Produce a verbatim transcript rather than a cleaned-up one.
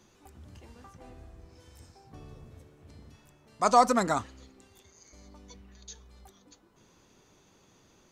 Warte, warte, Menka.